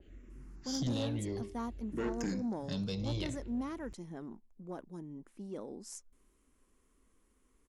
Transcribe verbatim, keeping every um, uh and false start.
When a man's of that infallible mold, what does it matter to him what one feels?